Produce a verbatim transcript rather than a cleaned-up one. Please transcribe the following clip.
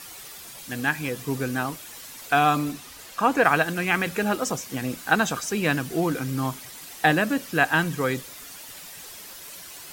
من ناحيه جوجل ناو قادر على انه يعمل كل هالقصص. يعني انا شخصيا بقول انه قلبت لاندرويد